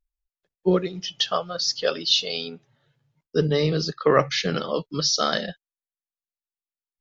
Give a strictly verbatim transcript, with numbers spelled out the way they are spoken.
According to Thomas Kelly Cheyne, the name is a corruption of Messiah.